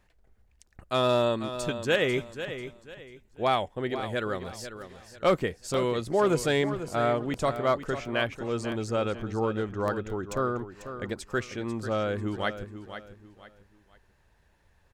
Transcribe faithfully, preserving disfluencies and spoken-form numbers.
Um, um, today, today, wow, let me get wow, my head around this. Head around this. Okay, so okay, it's more so of the same. The same. Uh, we talked uh, about we Christian talk about nationalism. Is that a pejorative, derogatory term against Christians uh, who like to...